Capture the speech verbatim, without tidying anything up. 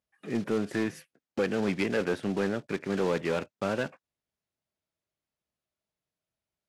Entonces, bueno, muy bien, la verdad es un bueno, creo que me lo voy a llevar para